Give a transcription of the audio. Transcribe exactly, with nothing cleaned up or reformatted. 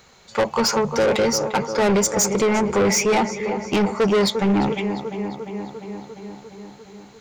pocos autores actuales que escriben poesía en judeo-español.